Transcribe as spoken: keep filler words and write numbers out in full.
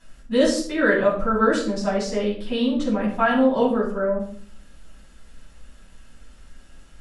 This spirit of perverseness, I say, came to my final overthrow.